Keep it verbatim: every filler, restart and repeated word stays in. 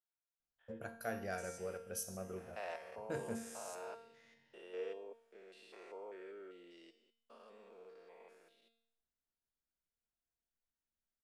Para calhar agora para essa madrugada.